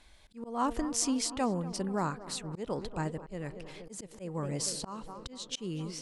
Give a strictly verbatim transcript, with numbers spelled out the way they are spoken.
You will often see stones and rocks riddled by the Piddock as if they were as soft as cheese.